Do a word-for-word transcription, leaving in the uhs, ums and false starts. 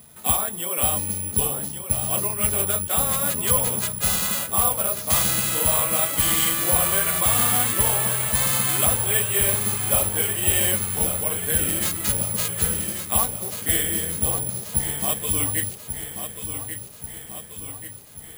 añorando, añorando tanto año, abrazando al amigo, al hermano, las leyendas del viejo cuartel. Acogemos a todo el que, a todo el que, a todo el que